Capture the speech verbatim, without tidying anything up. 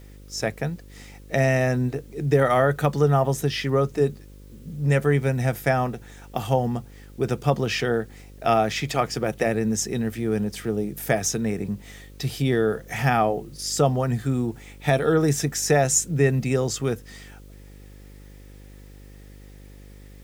second. And there are a couple of novels that she wrote that never even have found a home with a publisher. Uh, she talks about that in this interview, and it's really fascinating to hear how someone who had early success then deals with